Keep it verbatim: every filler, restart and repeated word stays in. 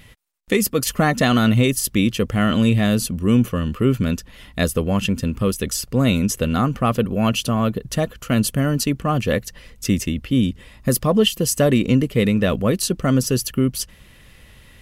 Facebook's crackdown on hate speech apparently has room for improvement. As the Washington Post explains, the nonprofit watchdog Tech Transparency Project, T T P, has published a study indicating that white supremacist groups